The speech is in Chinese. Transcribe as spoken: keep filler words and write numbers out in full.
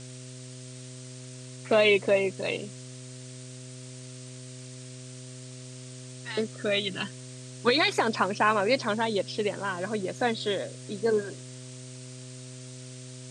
可以可以可以，嗯，可以的。我应该想长沙嘛，因为长沙也吃点辣，然后也算是一个